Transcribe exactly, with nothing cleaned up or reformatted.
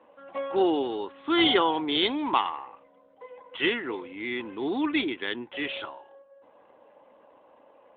故虽有名马，只辱于奴隶人之手。